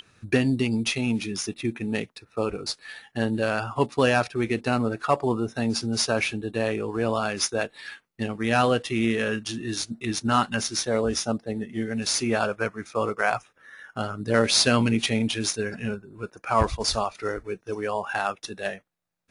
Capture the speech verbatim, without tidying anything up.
bending changes that you can make to photos. And uh, hopefully after we get done with a couple of the things in the session today, you'll realize that you know, reality is, is, is not necessarily something that you're going to see out of every photograph. Um, there are so many changes that are, you know, with the powerful software with, that we all have today.